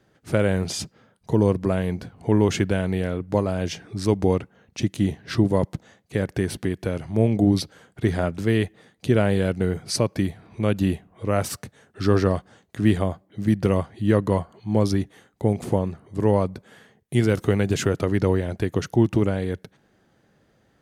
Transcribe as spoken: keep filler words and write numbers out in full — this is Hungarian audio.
Ferenc, Colorblind, Hollósi Dániel, Balázs, Zobor, Csiki, Suvap, Kertész Péter, Mongúz, Richard V, Király Ernő, Szati, Nagyi, Rask, Zsozsa, Kviha, Vidra, Jaga, Mazi, Kongfan, Vroad, Inzertkönyv Egyesület a videójátékos kultúráért,